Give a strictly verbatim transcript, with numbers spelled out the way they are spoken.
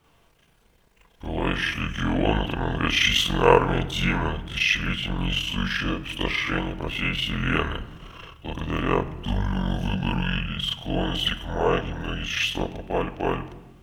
Пылающий легион — это многочисленная армия Дина, тысячелетиями несущая опустошение по всей вселенной. Благодаря обдуманному выбору или склонности к магии многие существа попали по